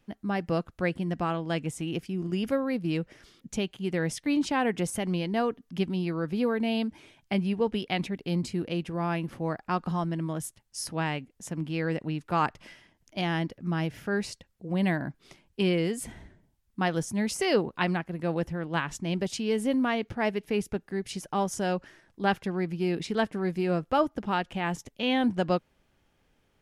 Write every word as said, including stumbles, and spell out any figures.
my book, Breaking the Bottle Legacy, if you leave a review, take either a screenshot or just send me a note, give me your reviewer name, and you will be entered into a drawing for Alcohol Minimalist swag, some gear that we've got. And my first winner is my listener, Sue. I'm not going to go with her last name, but she is in my private Facebook group. She's also left a review. She left a review of both the podcast and the book.